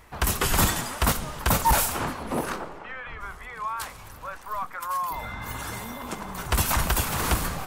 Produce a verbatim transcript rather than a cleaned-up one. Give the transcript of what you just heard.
Beauty of a view, eh? Let's rock and roll.